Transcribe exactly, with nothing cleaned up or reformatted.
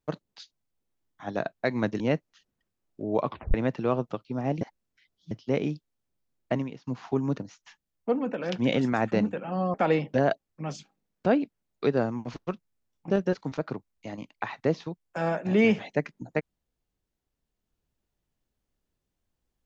على اجمد الانميات واكتر الانميات اللي واخده تقييم عالي، هتلاقي انمي اسمه فول ميتالست، فول ميتال كيمياء فول المعدني ميتال اه عليه ده. مناسب. طيب ايه ده؟ المفروض ده ده تكون فاكره، يعني احداثه آه آه، ليه؟ محتاج محتاج